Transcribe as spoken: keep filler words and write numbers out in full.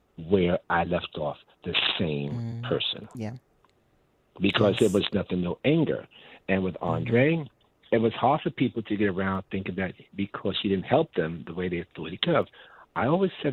where I left off, the same mm. person. Yeah. Because yes. there was nothing, no anger. And with Andre, mm. it was hard for people to get around thinking that because she didn't help them the way they thought he could have. I always said